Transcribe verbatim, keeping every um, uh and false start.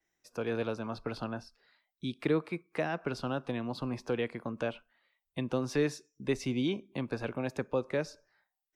historias de las demás personas. Y creo que cada persona tenemos una historia que contar. Entonces decidí empezar con este podcast